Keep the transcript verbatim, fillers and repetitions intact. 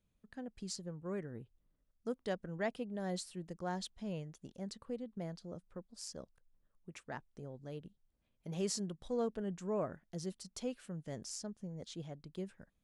What kind of piece of embroidery? Looked up and recognized through the glass panes the antiquated mantle of purple silk which wrapped the old lady, and hastened to pull open a drawer as if to take from thence something that she had to give her.